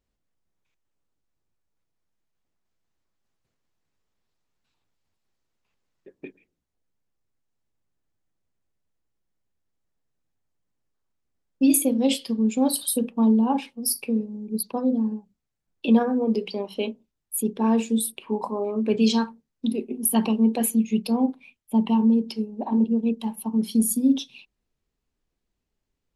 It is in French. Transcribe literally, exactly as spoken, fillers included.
Oui, c'est vrai, je te rejoins sur ce point-là. Je pense que le sport, il a énormément de bienfaits. C'est pas juste pour... euh, bah déjà, de- ça permet de passer du temps, ça permet d'améliorer ta forme physique.